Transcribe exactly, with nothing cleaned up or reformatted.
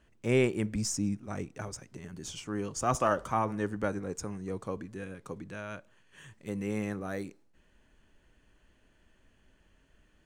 and N B C. Like, I was like, damn, this is real. So I started calling everybody, like, telling them, yo, Kobe died, Kobe died. And then, like,